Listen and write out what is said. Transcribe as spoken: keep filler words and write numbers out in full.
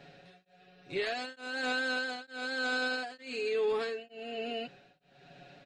يا أيها